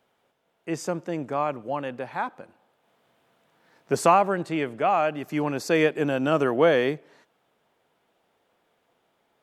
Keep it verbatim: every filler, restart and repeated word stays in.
is something God wanted to happen. The sovereignty of God, if you want to say it in another way,